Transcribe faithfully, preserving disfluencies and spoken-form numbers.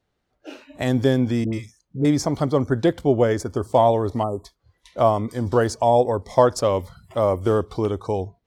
and then the maybe sometimes unpredictable ways that their followers might um, embrace all or parts of, of their political